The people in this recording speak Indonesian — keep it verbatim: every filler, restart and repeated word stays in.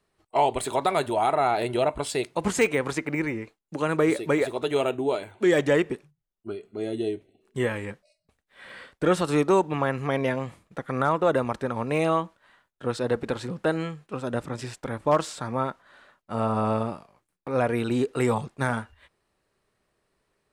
Oh, Persikota nggak juara, yang juara Persik. Oh, Persik ya, Persik Kediri. Bukannya Bayi Persik. Bayi Persikota juara dua ya. Bayi Ajaib ya. Bayi, Bayi Ajaib. Iya, iya. Terus waktu itu pemain-pemain yang terkenal tuh ada Martin O'Neill, terus ada Peter Shilton, terus ada Francis Trevor sama uh, Larry Lee- Liold. Nah,